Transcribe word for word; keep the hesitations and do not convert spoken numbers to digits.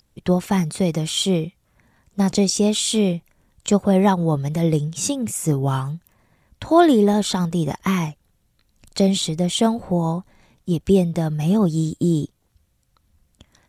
多犯罪的事，那这些事就会让我们的灵性死亡，脱离了上帝的爱，真实的生活也变得没有意义。